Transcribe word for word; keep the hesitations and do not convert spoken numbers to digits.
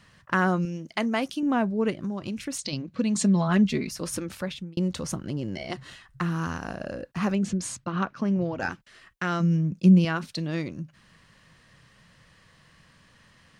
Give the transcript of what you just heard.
Um, and making my water more interesting, putting some lime juice or some fresh mint or something in there, uh, having some sparkling water um, in the afternoon.